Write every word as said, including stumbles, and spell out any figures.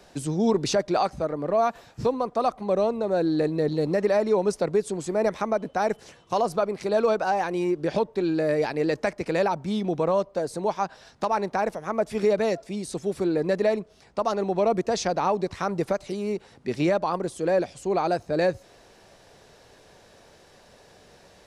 ظهور بشكل اكثر من رائع. ثم انطلق مران النادي الاهلي ومستر بيتسو موسيماني. محمد انت عارف خلاص بقى من خلاله هيبقى يعني بيحط يعني التكتيك اللي هيلعب بيه مباراه سموحه. طبعا انت عارف يا محمد في غيابات في صفوف النادي الاهلي. طبعا المباراه بتشهد عوده حمدي فتحي بغياب عمرو السوليه للحصول على الثلاث